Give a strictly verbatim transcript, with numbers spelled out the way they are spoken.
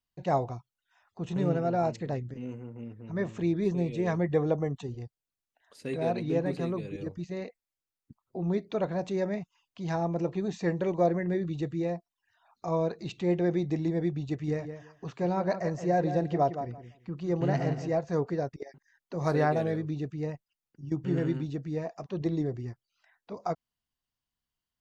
क्या होगा? कुछ नहीं हम्म होने वाला आज के टाइम पे। हम्म हम्म हम्म हम्म हमें हम्म, फ्रीबीज नहीं चाहिए, हमें डेवलपमेंट चाहिए। सही तो कह यार रहे हो, ये है ना बिल्कुल कि हम सही लोग कह रहे हो। बीजेपी से उम्मीद तो रखना चाहिए हमें कि हाँ मतलब, क्योंकि सेंट्रल गवर्नमेंट में भी बीजेपी है और स्टेट में भी, दिल्ली में भी बीजेपी है। उसके अलावा अगर एनसीआर रीजन की बात करें, क्योंकि यमुना हम्म हम्म हम्म, एनसीआर से होके जाती है, तो सही कह हरियाणा रहे में भी हो। बीजेपी है, यूपी हम्म में भी हम्म, बीजेपी है, अब तो दिल्ली में भी है। तो